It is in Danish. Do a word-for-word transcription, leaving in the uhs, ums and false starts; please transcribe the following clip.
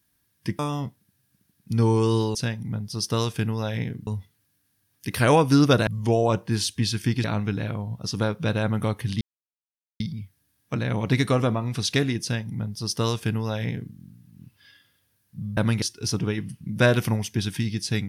Det gør noget ting, men så stadig finde ud af, det kræver at vide, hvad det er, hvor det specifikke gerne vil lave, altså hvad, hvad det er, man godt kan lide at lave, og det kan godt være mange forskellige ting, men så stadig finde ud af, hvad man, altså du ved, hvad er det for nogle specifikke ting,